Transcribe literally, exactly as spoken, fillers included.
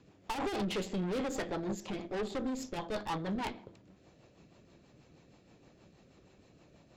Other interesting river settlements can also be spotted on the map.